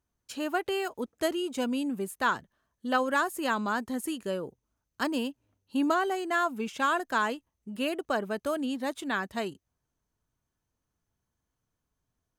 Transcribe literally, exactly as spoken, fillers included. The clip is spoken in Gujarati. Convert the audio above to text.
છેવટે ઉત્તરી જમીન વિસ્તાર લૌરાસિયામાં ધસી ગયો, અને હિમાલયના વિશાળકાય ગેડ પર્વતોની રચના થઈ.